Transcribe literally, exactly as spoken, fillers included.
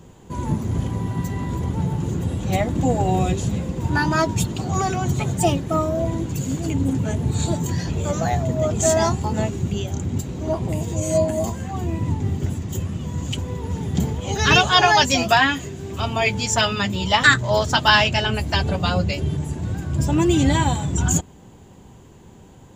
Careful. Mama, gusto ko manood ng cellphone. Hindi mo ba? Mama, nakuha ako. Nakuha ako. Araw-araw ka din ba, Ma'am Margie, sa Manila? Ah. O sa bahay ka lang nagtatrabaho din? Sa Manila.